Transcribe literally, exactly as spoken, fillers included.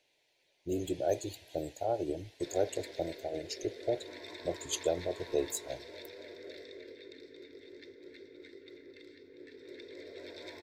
Neben dem eigentlichen Planetarium betreibt das Planetarium Stuttgart noch die Sternwarte Welzheim.